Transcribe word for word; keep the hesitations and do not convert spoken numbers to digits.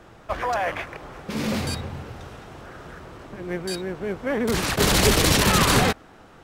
A flag. Move, move, move, move, move.